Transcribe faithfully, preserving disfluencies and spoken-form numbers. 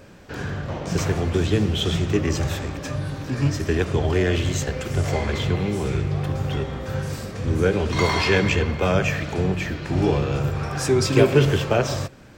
Ce serait qu'on devienne une société des affects. Mm-hmm. C'est-à-dire qu'on réagisse à toute information, euh, toute nouvelle, en disant j'aime, j'aime pas, je suis contre, je suis pour. Euh, c'est aussi c'est un peu ce que se passe